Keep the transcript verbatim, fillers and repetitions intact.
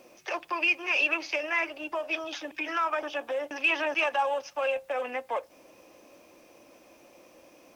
Odpowiednia ilość energii, powinniśmy pilnować, żeby zwierzę zjadało swoje pełne porcje.